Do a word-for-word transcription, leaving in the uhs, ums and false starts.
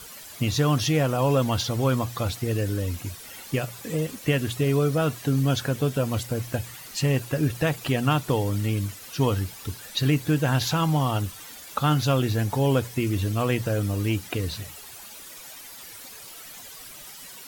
niin se on siellä olemassa voimakkaasti edelleenkin. Ja tietysti ei voi välttyä myöskään toteamasta, että se, että yhtäkkiä NATO on niin suosittu, se liittyy tähän samaan kansallisen kollektiivisen alitajunnan liikkeeseen.